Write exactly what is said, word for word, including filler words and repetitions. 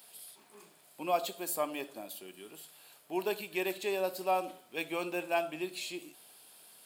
Bunu açık ve samimiyetle söylüyoruz. Buradaki gerekçe yaratılan ve gönderilen bilirkişi